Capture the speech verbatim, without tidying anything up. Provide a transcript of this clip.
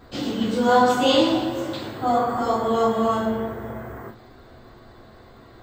બીજું આવશે ખ ખ ગ ગ